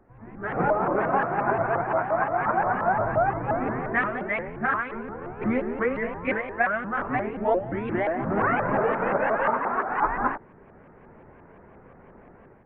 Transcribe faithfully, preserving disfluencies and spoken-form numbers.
Now the next time you bring it, give it round, my face won't be there.